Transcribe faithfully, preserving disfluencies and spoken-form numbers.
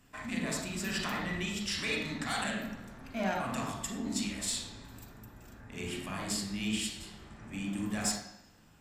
mir, dass diese Steine nicht schweben können. Ja. Und doch tun sie es. Ich weiß nicht, wie du das